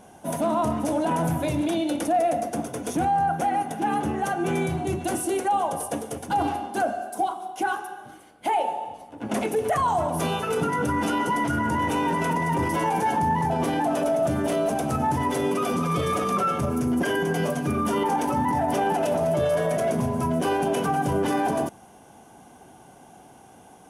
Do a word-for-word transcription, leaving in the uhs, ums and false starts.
Pour la féminité, je réclame la minute de silence. Un, deux, trois, quatre, hey, et puis danse.